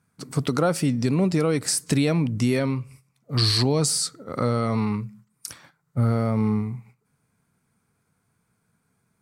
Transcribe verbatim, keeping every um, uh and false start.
Fotografii de nuntă erau extrem de jos, um, um,